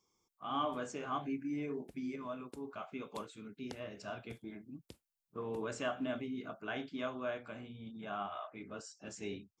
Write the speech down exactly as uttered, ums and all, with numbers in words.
हाँ वैसे हाँ बीबीए बीए वालों को काफी अपॉर्चुनिटी है एचआर के फील्ड में। तो वैसे आपने अभी अप्लाई किया हुआ है कहीं या अभी बस ऐसे ही?